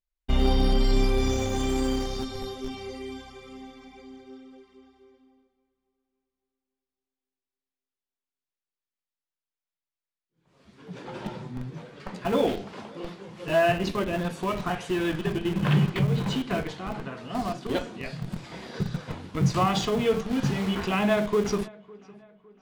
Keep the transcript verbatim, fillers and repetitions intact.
Hallo, äh, ich wollte eine Vortragsserie wiederbeleben, die, glaube ich, Cheetah gestartet hat, oder? Warst du? Ja. ja. Und zwar Show Your Tools, irgendwie kleiner, kurze